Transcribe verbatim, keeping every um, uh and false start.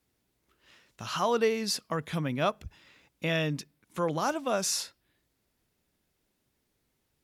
The holidays are coming up, and for a lot of us,